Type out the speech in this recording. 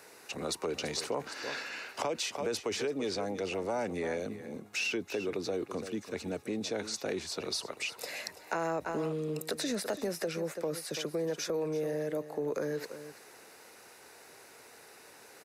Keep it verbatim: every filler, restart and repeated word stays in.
na społeczeństwo, choć bezpośrednie zaangażowanie przy tego rodzaju konfliktach i napięciach staje się coraz słabsze. A to, co się ostatnio zdarzyło w Polsce, szczególnie na przełomie roku